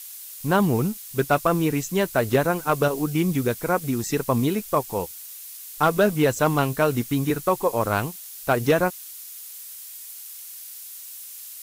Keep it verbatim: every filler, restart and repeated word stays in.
Namun, betapa mirisnya tak jarang Abah Udin juga kerap diusir pemilik toko. Abah biasa mangkal di pinggir toko orang, tak jarang